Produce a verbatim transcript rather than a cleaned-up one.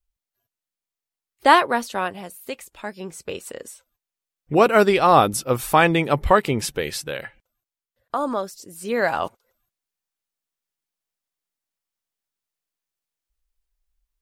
That restaurant has six parking spaces. What are the odds of finding a parking space there? Almost zero.